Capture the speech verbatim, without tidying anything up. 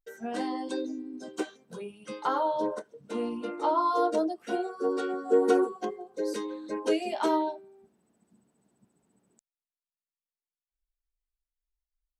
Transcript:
friend. We are, we are on the cruise. We are.